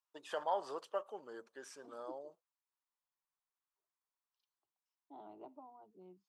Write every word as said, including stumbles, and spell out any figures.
Tem que chamar os outros para comer, porque senão... Não, mas é bom às vezes.